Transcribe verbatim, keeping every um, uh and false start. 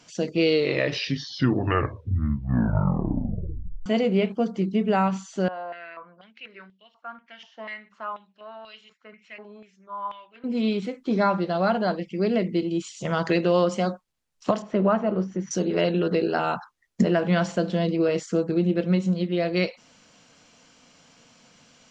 Sai che Scissione. la serie di Apple T V Plus, eh, anche lì un po' fantascienza, un po' esistenzialismo, quindi se ti capita, guarda, perché quella è bellissima, credo sia forse quasi allo stesso livello della, della prima stagione di Westworld, quindi per me significa che